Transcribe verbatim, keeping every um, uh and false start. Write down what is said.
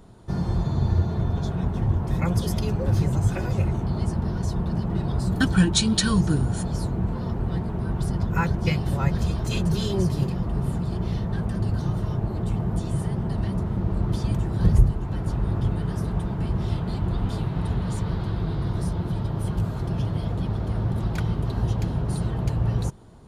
Francuski mów je zasraje. Approaching toll booth. Опять платите деньги.